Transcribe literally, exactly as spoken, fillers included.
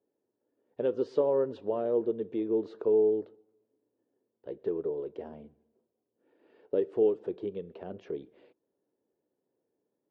And if the sirens wailed and the bugles called, they'd do it all again. They fought for king and country.